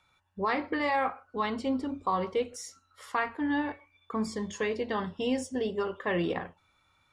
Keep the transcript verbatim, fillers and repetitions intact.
While Blair went into politics, Falconer concentrated on his legal career.